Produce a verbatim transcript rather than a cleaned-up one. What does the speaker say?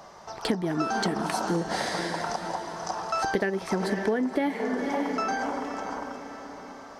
che abbiamo già visto. Aspettate che siamo sul ponte.